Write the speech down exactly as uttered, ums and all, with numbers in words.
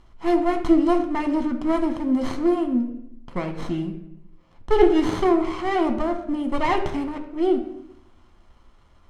"I want to lift my little brother from the swing," cried she, "but it is so high above me that I cannot reach."